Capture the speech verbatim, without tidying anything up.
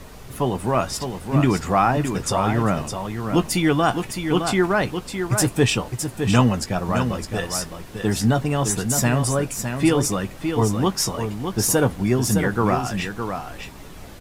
full of rust, full of rust into a drive into a that's drive all your own. All your own. Look to your left. Look to your, Look left. To your right. Look to your right. It's official. It's official. No one's got a ride, no like, this. ride like this. There's nothing else There's that nothing sounds else like, that sounds feels like, like feels or, like looks like or looks the set of wheels, in, your set of wheels in your garage.